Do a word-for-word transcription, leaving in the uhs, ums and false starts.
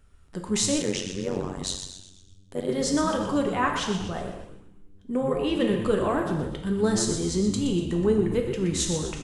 The Crusaders should realize that it is not a good action play, nor even a good argument unless it is indeed the winged victory sort.